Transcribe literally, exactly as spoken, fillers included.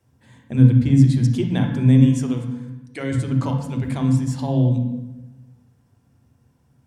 And it appears that she was kidnapped, and then he sort of goes to the cops, and it becomes this whole